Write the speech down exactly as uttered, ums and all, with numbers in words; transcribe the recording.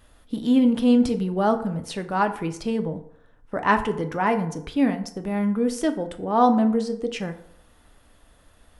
He even came to be welcome at Sir Godfrey's table, for after the dragon's appearance the Baron grew civil to all members of the church.